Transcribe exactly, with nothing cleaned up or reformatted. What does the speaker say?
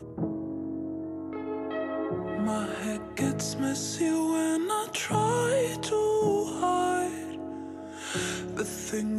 My head gets messy when I try to hide the things